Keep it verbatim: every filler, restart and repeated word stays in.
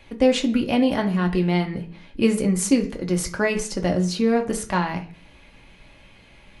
That there should be any unhappy men is in sooth a disgrace to the azure of the sky.